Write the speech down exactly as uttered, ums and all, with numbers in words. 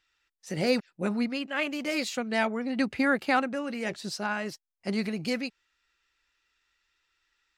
said, hey, when we meet ninety days from now, we're going to do peer accountability exercise, and you're going to give me